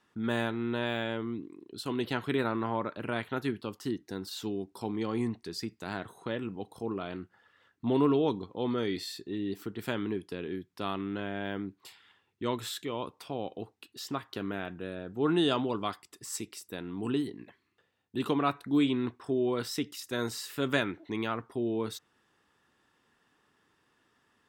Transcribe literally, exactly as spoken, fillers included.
Men eh, som ni kanske redan har räknat ut av titeln så kommer jag ju inte sitta här själv och hålla en monolog om ÖIS i fyrtiofem minuter, utan eh, jag ska ta och snacka med eh, vår nya målvakt Sixten Molin. Vi kommer att gå in på Sixtens förväntningar på